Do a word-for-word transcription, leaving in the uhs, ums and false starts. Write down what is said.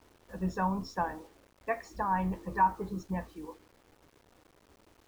of his own son, Bechstein adopted his nephew.